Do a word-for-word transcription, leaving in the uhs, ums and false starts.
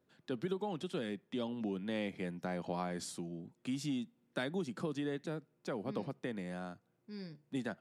就比如讲有足侪中文的现代化的词，其实台语是靠这个才才有法度发展的啊。嗯，你讲